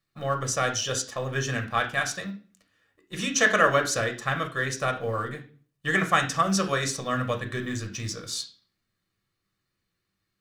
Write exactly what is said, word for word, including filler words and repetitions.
more besides just television and podcasting? If you check out our website, time of grace dot org, you're going to find tons of ways to learn about the good news of Jesus.